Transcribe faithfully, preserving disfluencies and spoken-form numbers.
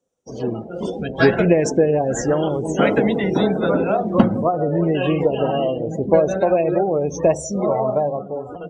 J'ai plus d'inspiration aussi. Ouais, t'as mis des jeans de drap. Ouais, j'ai mis mes jeans de drap. C'est pas, c'est pas bien beau. Je suis assis, on ne verra pas.